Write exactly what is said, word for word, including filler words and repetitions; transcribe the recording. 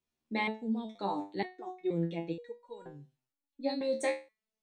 แม่ผู้มอบกอดและปลอบโยนแก่เด็กทุกคนยังมิวแจ็ค